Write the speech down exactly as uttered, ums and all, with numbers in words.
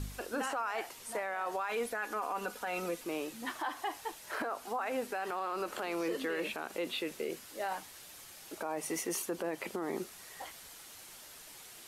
The not site, yet, Sarah, yet. Why is that not on the plane with me? Why is that not on the plane with Jerusha? It should be. Yeah. Guys, this is the Birkin room.